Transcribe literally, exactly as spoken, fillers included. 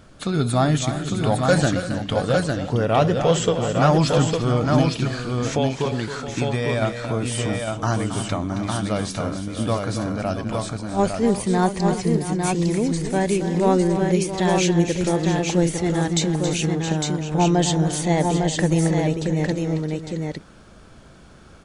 od zvaničnih dokazanih koje rade posao na uštrb folklornih ideja koje su anegdotalne, nisu zaista dokazane da rade posao. Ostavljam se na alternativnu medicinu, u stvari volim da istražujem i da probam na koje sve načine možemo da pomažemo sebi kad imamo neke energije.